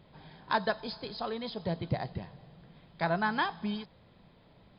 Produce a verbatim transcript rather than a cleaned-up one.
Adab istiqsal ini sudah tidak ada. Karena Nabi